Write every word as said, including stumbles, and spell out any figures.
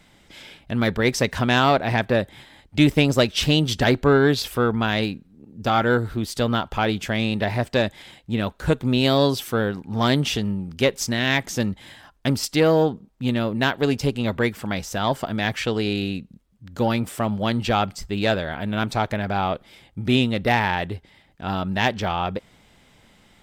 And my breaks, I come out, I have to do things like change diapers for my daughter who's still not potty trained. I have to, you know, cook meals for lunch and get snacks. And I'm still, you know, not really taking a break for myself. I'm actually going from one job to the other. And I'm talking about being a dad, um, that job,